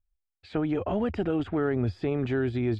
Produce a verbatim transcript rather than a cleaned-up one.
So you owe it to those wearing the same jersey as